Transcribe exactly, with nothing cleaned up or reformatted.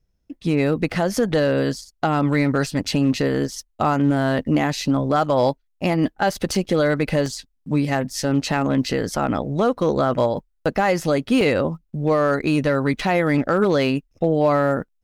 Thank you. Because of those um, reimbursement changes on the national level, and us particular because we had some challenges on a local level, but guys like you were either retiring early or